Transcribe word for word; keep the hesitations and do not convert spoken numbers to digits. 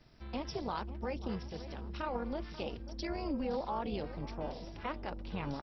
anti-lock braking system, power liftgate, steering wheel audio controls, backup camera,